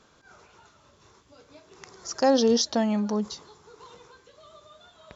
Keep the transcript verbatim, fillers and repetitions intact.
скажи что нибудь